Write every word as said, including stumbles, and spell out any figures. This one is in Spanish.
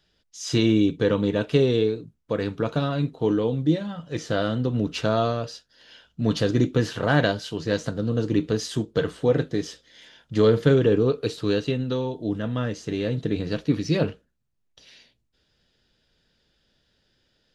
Sí, pero mira que, por ejemplo, acá en Colombia está dando muchas, muchas gripes raras, o sea, están dando unas gripes súper fuertes. Yo en febrero estuve haciendo una maestría de inteligencia artificial.